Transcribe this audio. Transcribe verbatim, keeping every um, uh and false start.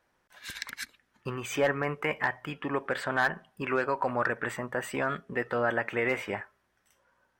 Inicialmente a título personal y luego como representación de toda la clerecía.